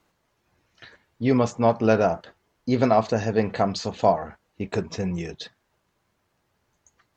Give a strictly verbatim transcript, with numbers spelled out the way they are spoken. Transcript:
"You must not let up, even after having come so far," he continued.